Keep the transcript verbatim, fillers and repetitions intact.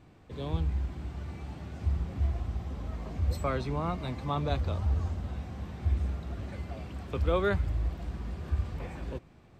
Going as far as you want, then come on back up. Flip it over.